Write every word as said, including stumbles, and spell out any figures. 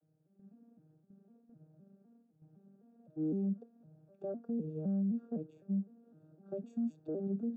Нет, так и я не хочу. Хочу что-нибудь